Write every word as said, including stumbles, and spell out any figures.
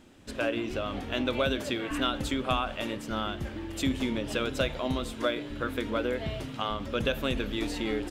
Patties, um, and the weather too. It's not too hot and it's not too humid, so it's like almost right, perfect weather. Um, but definitely the views here.